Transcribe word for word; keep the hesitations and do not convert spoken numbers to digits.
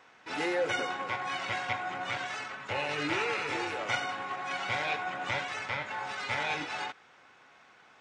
Yeah. Oh, yeah.